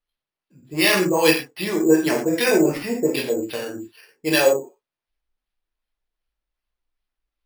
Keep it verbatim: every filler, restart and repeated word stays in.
them going to do, you know, the good ones do think of those terms. You know,